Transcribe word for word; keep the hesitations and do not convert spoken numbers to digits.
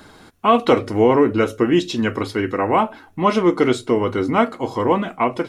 Автор твору для сповіщення про свої права може використовувати знак охорони авторських